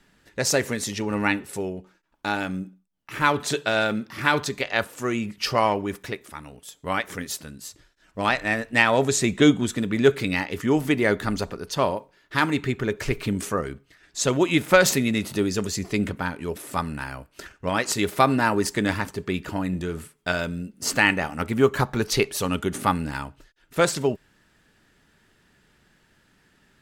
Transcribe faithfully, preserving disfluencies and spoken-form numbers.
let's say, for instance, you want to rank for um, how to um, how to get a free trial with ClickFunnels, right? For instance, right? And now, obviously, Google's going to be looking at, if your video comes up at the top, how many people are clicking through. So what you first thing you need to do is obviously think about your thumbnail, right? So your thumbnail is going to have to be kind of um, stand out. And I'll give you a couple of tips on a good thumbnail. First of all,